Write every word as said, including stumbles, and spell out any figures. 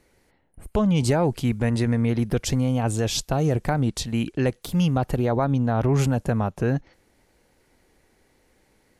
W poniedziałki będziemy mieli do czynienia ze sztajerkami, czyli lekkimi materiałami na różne tematy.